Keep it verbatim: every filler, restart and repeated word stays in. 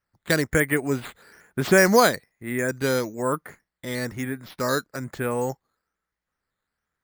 Kenny Pickett was the same way. He had to work, and he didn't start until